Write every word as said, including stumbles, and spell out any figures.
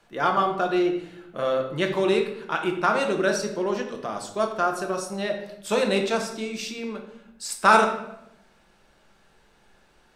Já mám tady e, několik a i tam je dobré si položit otázku a ptát se vlastně, co je nejčastějším start